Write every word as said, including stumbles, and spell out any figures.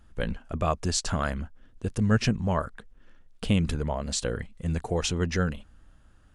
about this time that the merchant Mark came to the monastery in the course of a journey.